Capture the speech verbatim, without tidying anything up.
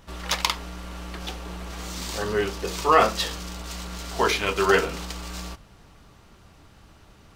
remove the front portion of the ribbon.